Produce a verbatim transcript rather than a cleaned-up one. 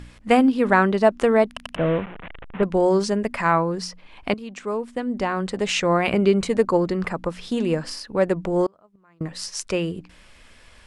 Then he rounded up the red cattle, the bulls and the cows, and he drove them down to the shore and into the golden cup of Helios, where the bull of Minos stayed.